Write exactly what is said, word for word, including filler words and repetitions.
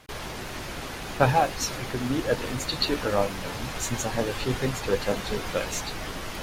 Perhaps we could meet at the institute around noon, since I have a few things to attend to first.